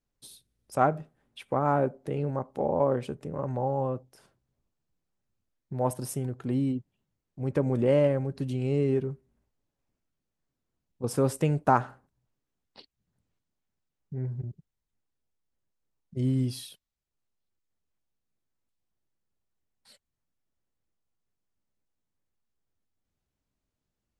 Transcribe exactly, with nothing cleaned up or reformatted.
sabe? Tipo, ah, eu tenho uma Porsche, eu tenho uma moto. Mostra assim no clipe. Muita mulher, muito dinheiro. Você ostentar. Uhum. Isso.